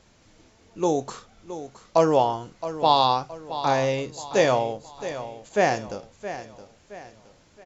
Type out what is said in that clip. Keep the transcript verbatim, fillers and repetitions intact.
Look, around, but I still find